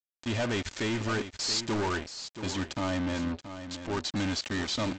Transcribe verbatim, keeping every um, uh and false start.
Do you have a favorite story as your time in sports ministry or some